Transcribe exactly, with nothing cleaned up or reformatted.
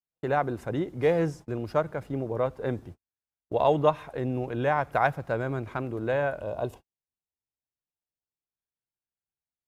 لاعب الفريق جاهز للمشاركه في مباراه امبي، واوضح انه اللاعب تعافى تماما الحمد لله. الف